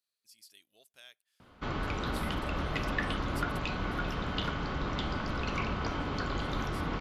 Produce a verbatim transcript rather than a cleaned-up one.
N C State Wolfpack.